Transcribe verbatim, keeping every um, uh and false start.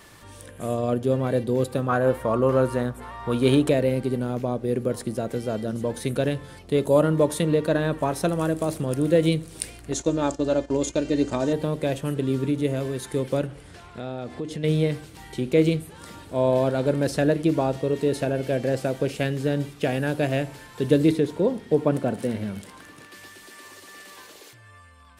और जो हमारे दोस्त हैं, हमारे फॉलोअर्स हैं, वो यही कह रहे हैं कि जनाब आप एयरबड्स की ज़्यादा से ज़्यादा अनबॉक्सिंग करें। तो एक और अनबॉक्सिंग लेकर आए हैं, पार्सल हमारे पास मौजूद है जी। इसको मैं आपको ज़रा क्लोज़ करके दिखा देता हूँ। कैश ऑन डिलीवरी जो है वो इसके ऊपर कुछ नहीं है, ठीक है जी। और अगर मैं सेलर की बात करूँ तो ये सेलर का एड्रेस आपको शेंजन चाइना का है। तो जल्दी से इसको ओपन करते हैं हम।